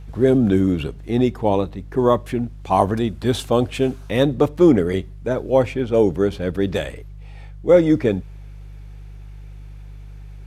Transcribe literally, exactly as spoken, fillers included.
Grim news of inequality, corruption, poverty, dysfunction, and buffoonery that washes over us every day. Well, you can